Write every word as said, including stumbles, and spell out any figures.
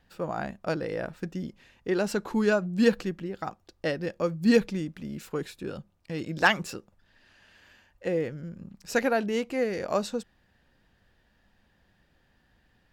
for mig at lære, fordi ellers så kunne jeg virkelig blive ramt af det, og virkelig blive frygtstyret øh, i lang tid. Øh, så kan der ligge også hos